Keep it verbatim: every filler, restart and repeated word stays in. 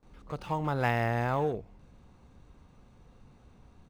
ก็ท่องมาแล้ว